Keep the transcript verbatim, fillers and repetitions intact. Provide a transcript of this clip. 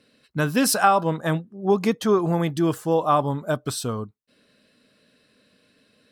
Now, this album, and we'll get to it when we do a full album episode,